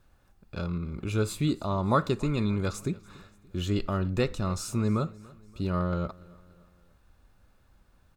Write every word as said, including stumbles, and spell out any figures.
Euh, je suis en marketing à l'université. J'ai un deck en cinéma, puis un